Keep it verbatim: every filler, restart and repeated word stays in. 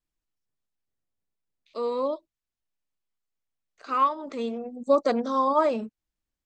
Ừ, không thì vô tình thôi.